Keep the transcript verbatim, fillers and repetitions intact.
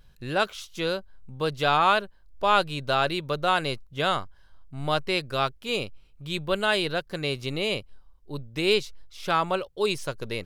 लक्श च बजार भागीदारी बधाने जां मते गाह्‌कें गी बनाई रखने जनेह् उद्देश शामल होई सकदे न।